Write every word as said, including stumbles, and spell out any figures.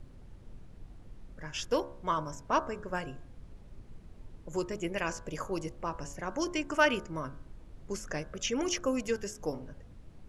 Про что мама с папой говорили. Вот один раз приходит папа с работы и говорит маме: пускай почемучка уйдет из комнаты.